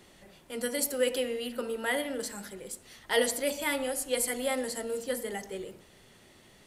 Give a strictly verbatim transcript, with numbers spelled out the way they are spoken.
Entonces tuve que vivir con mi madre en Los Ángeles. A los trece años ya salía en los anuncios de la tele.